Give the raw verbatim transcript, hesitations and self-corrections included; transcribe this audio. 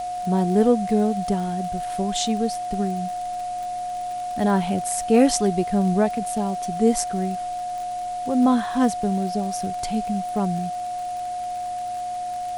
My little girl died before she was three, and I had scarcely become reconciled to this grief when my husband was also taken from me.